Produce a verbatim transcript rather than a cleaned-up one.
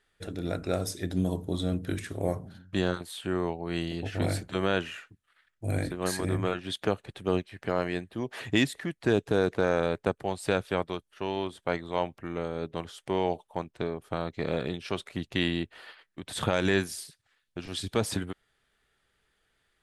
de la glace et de me reposer un peu, tu vois. Bien sûr, oui, je- c'est Ouais, dommage. C'est ouais, vraiment c'est... dommage. J'espère que tu vas récupérer bientôt. Et est-ce que t'as, t'as, t'as, t'as pensé à faire d'autres choses, par exemple, euh, dans le sport, quand, euh, enfin, que- euh, une chose qui, qui, où tu serais à l'aise? Je sais pas si le